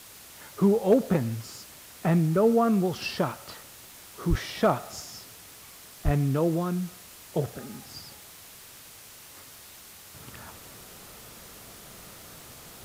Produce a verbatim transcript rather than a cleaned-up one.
who opens and no one will shut, who shuts and no one opens.